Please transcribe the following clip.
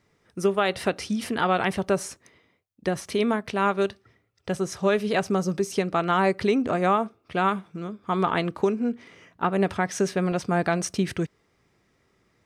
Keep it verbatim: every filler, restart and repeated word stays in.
so weit vertiefen, aber einfach, dass das Thema klar wird, dass es häufig erstmal so ein bisschen banal klingt. Oh ja, klar, ne, haben wir einen Kunden. Aber in der Praxis, wenn man das mal ganz tief durch